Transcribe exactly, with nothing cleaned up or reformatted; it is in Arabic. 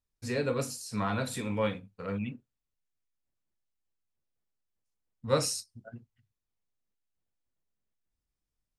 زياده بس مع نفسي اونلاين، فاهمني؟ بس